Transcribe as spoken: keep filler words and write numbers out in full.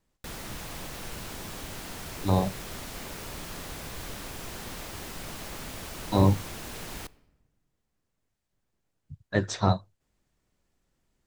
हाँ हाँ। अच्छा।